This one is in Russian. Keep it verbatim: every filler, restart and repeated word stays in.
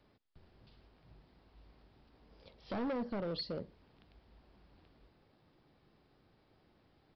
Самые хорошие.